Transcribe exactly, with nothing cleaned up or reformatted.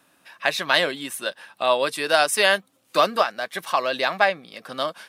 还是蛮有意思。呃，我觉得虽然短短的只跑了两百米，可能